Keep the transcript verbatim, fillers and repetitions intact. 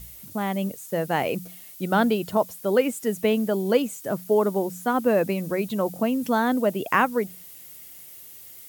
Planning Survey. Eumundi tops the list as being the least affordable suburb in regional Queensland, where the average